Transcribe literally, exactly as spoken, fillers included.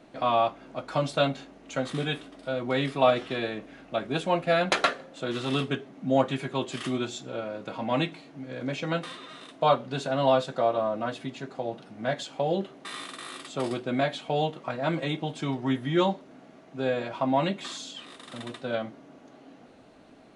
uh, a constant transmitted uh, wave like uh, like this one can. So it is a little bit more difficult to do this uh, the harmonic uh, measurement. But this analyzer got a nice feature called max hold. So with the max hold, I am able to reveal the harmonics, and with the